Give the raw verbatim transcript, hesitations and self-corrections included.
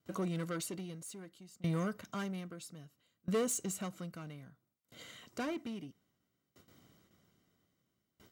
Medical University in Syracuse, New York. I'm Amber Smith. This is HealthLink on Air. Diabetes.